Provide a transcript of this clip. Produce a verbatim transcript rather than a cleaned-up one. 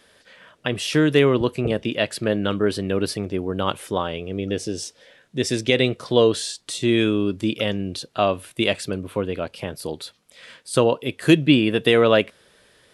I'm sure they were looking at the X-Men numbers and noticing they were not flying. I mean, this is this is getting close to the end of the X-Men before they got canceled. So it could be that they were like,